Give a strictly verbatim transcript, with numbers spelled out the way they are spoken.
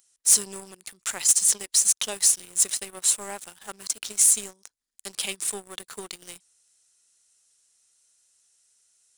Sir Norman compressed his lips as closely as if they were forever hermetically sealed, and came forward accordingly.